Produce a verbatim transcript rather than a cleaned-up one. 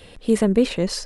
He's ambitious,